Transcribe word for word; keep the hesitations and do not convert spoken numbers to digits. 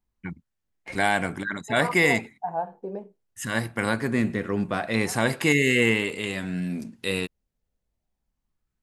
Claro, claro. ¿Sabes Tengo que, qué? ajá, dime. Sabes, perdón que te interrumpa. Eh, ¿sabes que